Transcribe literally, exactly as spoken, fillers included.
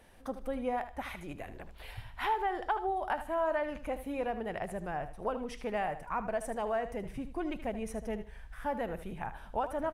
القبطية تحديدا. هذا الأب أثار الكثير من الأزمات والمشكلات عبر سنوات في كل كنيسة خدم فيها وتنقل